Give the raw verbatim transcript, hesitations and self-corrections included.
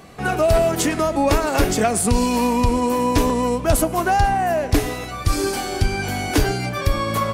Na noite no boate azul, meu sou poder.